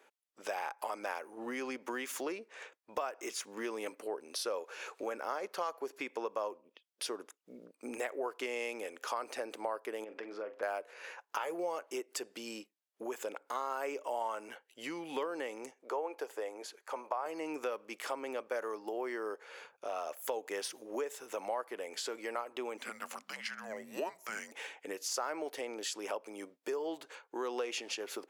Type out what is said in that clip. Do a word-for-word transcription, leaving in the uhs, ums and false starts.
that on that really briefly, but it's really important. So when I talk with people about sort of networking and content marketing and things like that, I want it to be with an eye on you learning, going to things, combining the becoming a better lawyer uh, focus with the marketing. So you're not doing ten different things, you're doing one thing. And it's simultaneously helping you build relationships with